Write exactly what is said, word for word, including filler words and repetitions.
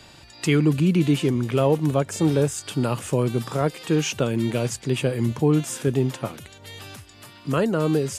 Theologie, die dich im Glauben wachsen lässt, Nachfolge praktisch, dein geistlicher Impuls für den Tag. Mein Name ist